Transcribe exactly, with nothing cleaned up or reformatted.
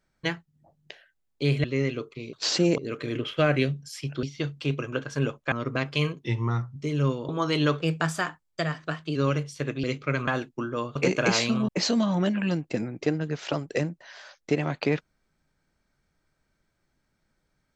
es la ley de lo que, sí. de lo que ve el usuario. Si tú dices que, por ejemplo, te hacen los canor backend, es más de lo, como de lo que pasa tras bastidores, servidores, programas, cálculos, que traen. Eso, eso más o menos lo entiendo. Entiendo que front-end tiene más que ver